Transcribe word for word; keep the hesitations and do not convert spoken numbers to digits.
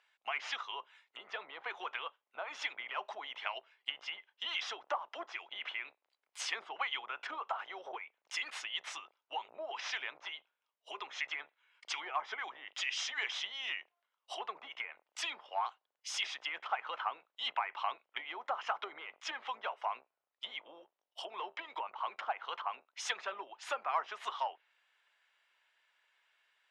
买十盒，您将免费获得男性理疗裤一条以及益寿大补酒一瓶，前所未有的特大优惠，仅此一次，望莫失良机。活动时间九月二十六日至十月十一日，活动地点金华西市街太和堂一百旁旅游大厦对面尖峰药房，义乌红楼宾馆旁太和堂香山路三百二十四号。